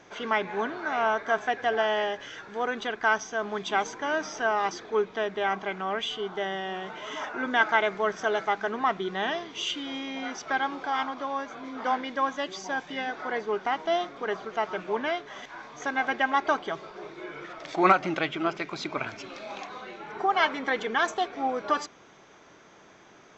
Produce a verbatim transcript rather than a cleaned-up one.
fi mai bun, că fetele vor încerca să muncească, să asculte de antrenori și de lumea care vor să le facă numai bine și sperăm că anul două mii douăzeci să fie cu rezultate, cu rezultate bune, să ne vedem la Tokyo. Cu una dintre gimnaste, cu siguranță. Cu una dintre gimnaste, cu toți